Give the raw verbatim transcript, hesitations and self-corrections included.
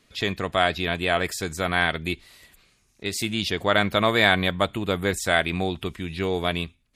Centropagina di Alex Zanardi. E si dice quarantanove anni, ha battuto avversari molto più giovani.